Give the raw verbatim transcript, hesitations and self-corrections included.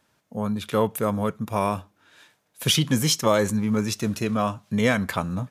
Und ich glaube, wir haben heute ein paar verschiedene Sichtweisen, wie man sich dem Thema nähern kann, ne?